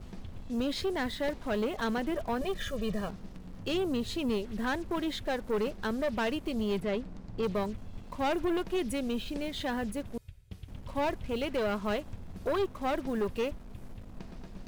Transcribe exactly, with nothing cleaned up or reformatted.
Machine আসার ফলে আমাদের অনেক সুবিধা। এই মেশিনে ধান পরিষ্কার করে আমরা বাড়িতে নিয়ে যাই এবং খড়গুলোকে যে মেশিনের সাহায্যে খড় ফেলে দেওয়া হয়, ওই খড়গুলোকে